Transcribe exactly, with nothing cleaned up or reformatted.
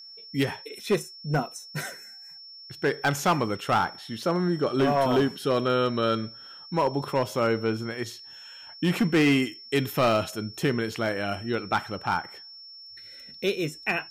Yeah. It's just nuts. It's big, and some of the tracks, you some of them you got loop to loops on them and multiple crossovers, and it's you can be in first, and two minutes later you're at the back of the pack. It is